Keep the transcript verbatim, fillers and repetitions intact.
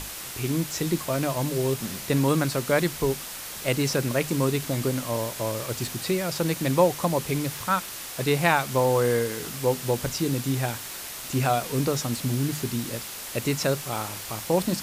penge til det grønne område. Mm. Den måde, man så gør det på, er det så den rigtige måde, det kan man gå ind og, og, og diskutere og sådan, ikke? Men hvor kommer pengene fra? Og det er her, hvor, øh, hvor, hvor partierne de har, de har undret sig en smule, fordi at, at det er taget fra, fra forsknings